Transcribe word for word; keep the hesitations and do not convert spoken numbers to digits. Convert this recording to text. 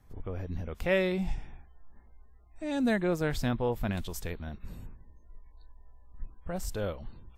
We'll go ahead and hit OK. And there goes our sample financial statement. Presto.